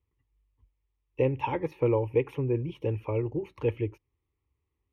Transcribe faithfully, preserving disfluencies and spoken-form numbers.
Der im Tagesverlauf wechselnde Lichteinfall ruft Reflexionen